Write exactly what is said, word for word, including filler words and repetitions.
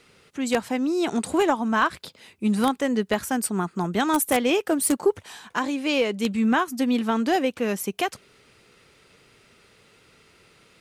Plusieurs familles ont trouvé leur marque. Une vingtaine de personnes sont maintenant bien installées, comme ce couple arrivé début mars deux mille vingt-deux avec ses quatre